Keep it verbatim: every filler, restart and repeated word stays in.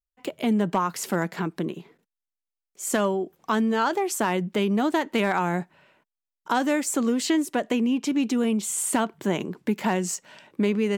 in the box for a company. So on the other side, they know that there are other solutions, but they need to be doing something because maybe the